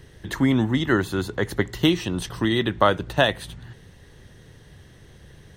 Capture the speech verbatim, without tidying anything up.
between readers' expectations created by the text